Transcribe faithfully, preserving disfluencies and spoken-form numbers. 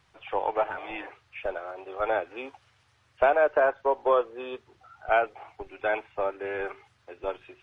شما و همه شنوندگان عزیز. صنعت اسباب بازی از حدوداً سال هزار و سیصد